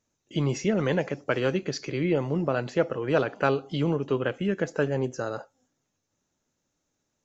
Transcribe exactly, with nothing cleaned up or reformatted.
Inicialment aquest periòdic escrivia amb un valencià prou dialectal i una ortografia castellanitzada.